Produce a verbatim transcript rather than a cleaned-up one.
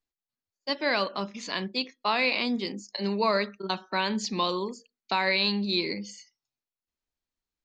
Several of his antique fire engines and Worth-LaFrance models, varying years.